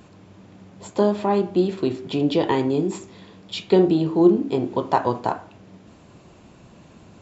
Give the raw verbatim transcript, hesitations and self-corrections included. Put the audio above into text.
Stir Fry beef with Ginger Onions Chicken Bee Hoon and Otak Otak